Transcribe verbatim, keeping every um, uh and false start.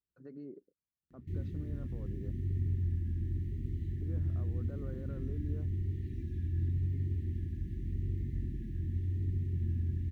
जैसे कि अब कश्मीर में पहुंच गए। ठीक है, अब होटल वगैरह ले लिया।